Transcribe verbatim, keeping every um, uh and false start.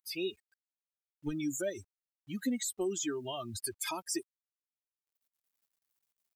nicotine. When you vape, you can expose your lungs to toxic